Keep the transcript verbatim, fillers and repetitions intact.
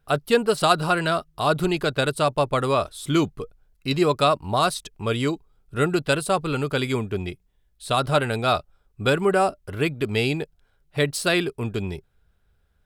అత్యంత సాధారణ ఆధునిక తెరచాప పడవ స్లూప్, ఇది ఒక మాస్ట్ మరియు రెండు తెరచాపలను కలిగి ఉంటుంది, సాధారణంగా బెర్ముడా రిగ్డ్ మెయిన్, హెడ్సైల్ ఉంటుంది.